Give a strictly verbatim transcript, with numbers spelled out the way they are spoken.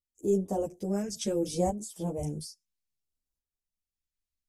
i intel·lectuals georgians rebels.